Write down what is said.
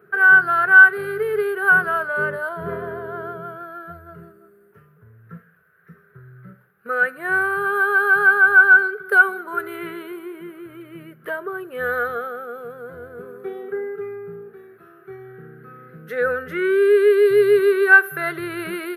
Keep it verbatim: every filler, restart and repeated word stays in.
Manhã tão bonita, manhã de um dia feliz.